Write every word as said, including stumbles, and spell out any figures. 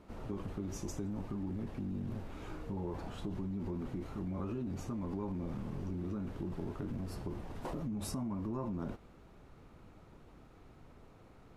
Должен находиться в состоянии алкогольного опьянения, вот, чтобы не было никаких морожений. Самое главное – замерзание вплоть до локального исхода. Но самое главное –